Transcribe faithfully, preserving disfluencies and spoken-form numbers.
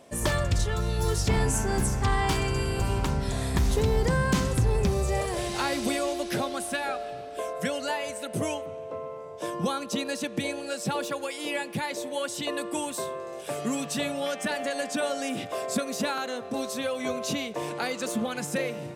I will overcome myself, realize the proof。忘记那些冰冷的嘲笑，我依然开始我新的故事。如今我站在了这里，剩下的不只有勇气。I just wanna say。